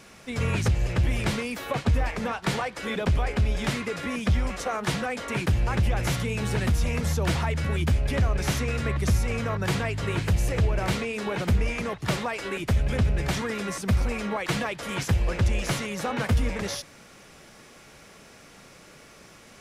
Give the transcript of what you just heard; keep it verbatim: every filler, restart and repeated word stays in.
These be me, fuck that, not likely to bite me. You need to be you times ninety. I got schemes and a team so hype. We get on the scene, make a scene on the nightly. Say what I mean, whether mean or politely. Living the dream in some clean white Nikes or D Cs. I'm not giving a shit.